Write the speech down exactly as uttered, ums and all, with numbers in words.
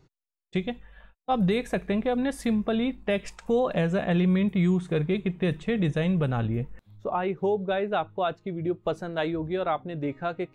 ठीक है, तो आप देख सकते हैं कि हमने सिंपली टेक्स्ट को एज अ एलिमेंट यूज़ करके कितने अच्छे डिज़ाइन बना लिए। सो आई होप गाइज आपको आज की वीडियो पसंद आई होगी और आपने देखा कि